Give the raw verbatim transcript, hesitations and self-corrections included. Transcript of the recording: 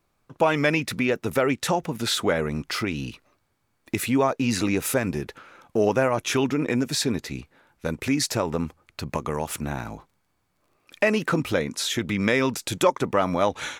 by many to be at the very top of the swearing tree. If you are easily offended, or there are children in the vicinity, then please tell them to bugger off now. Any complaints should be mailed to Doctor Bramwell,